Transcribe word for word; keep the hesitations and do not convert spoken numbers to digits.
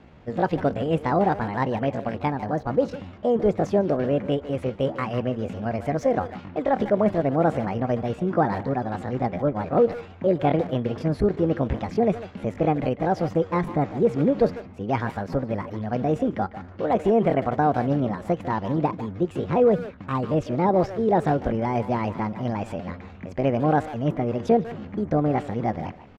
El tráfico de esta hora para el área metropolitana de West Palm Beach en tu estación W T S T A M diecinueve cero cero. El tráfico muestra demoras en la I noventa y cinco a la altura de la salida de Worldwide Road. El carril en dirección sur tiene complicaciones. Se esperan retrasos de hasta diez minutos si viajas al sur de la I noventa y cinco. Un accidente reportado también en la Sexta Avenida y Dixie Highway. Hay lesionados y las autoridades ya están en la escena. Espere demoras en esta dirección y tome la salida de la